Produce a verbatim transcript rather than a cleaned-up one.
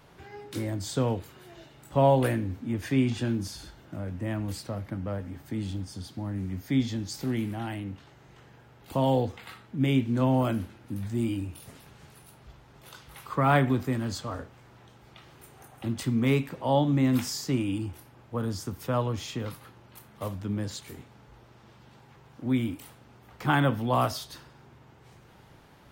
And so Paul in Ephesians, uh, Dan was talking about Ephesians this morning, Ephesians three nine, Paul made known the cry within his heart, and to make all men see what is the fellowship of the mystery. We kind of lost